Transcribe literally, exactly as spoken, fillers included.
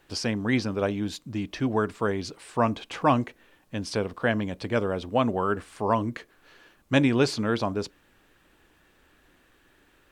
The same reason that I used the two-word phrase front trunk instead of cramming it together as one word, frunk. Many listeners on this